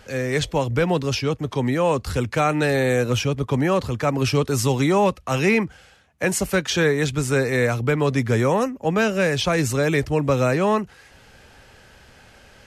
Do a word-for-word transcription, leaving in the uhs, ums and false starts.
יש פה הרבה מאוד רשויות מקומיות, חלקן רשויות מקומיות, חלקן רשויות אזוריות, ערים, אין ספק שיש בזה הרבה מאוד היגיון. אומר שי יזרעאלי אתמול בראיון,